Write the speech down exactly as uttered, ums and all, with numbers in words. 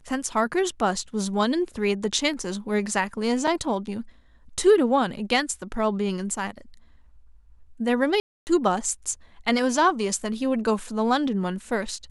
Since Harker's bust was one in three, the chances were exactly as I told you, two to one against the pearl being inside it. There remained two busts, and it was obvious that he would go for the London one first.